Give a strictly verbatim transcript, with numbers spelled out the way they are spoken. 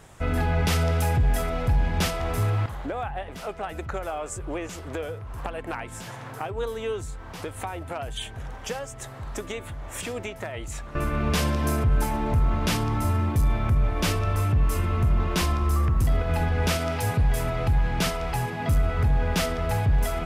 Now I've applied the colors with the palette knives. I will use the fine brush just to give few details.